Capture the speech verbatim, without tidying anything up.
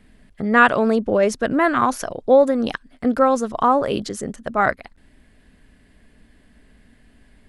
And not only boys, but men also, old and young, and girls of all ages into the bargain.